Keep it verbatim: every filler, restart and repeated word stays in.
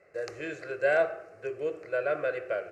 La Juzle d'Art, debout, la lame à l'épale.